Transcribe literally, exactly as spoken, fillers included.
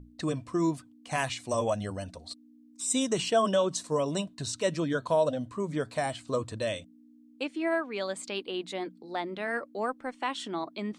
to improve cash flow on your rentals. See the show notes for a link to schedule your call and improve your cash flow today. If you're a real estate agent, lender, or professional in